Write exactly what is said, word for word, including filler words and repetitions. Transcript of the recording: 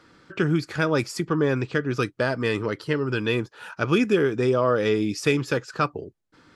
character who's kind of like Superman, the character who's like Batman, who I can't remember their names. I believe they're they are a same sex couple.